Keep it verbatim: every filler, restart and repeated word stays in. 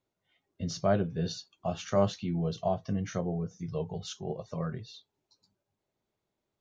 In spite of this, Ostrowski was often in trouble with the local school authorities.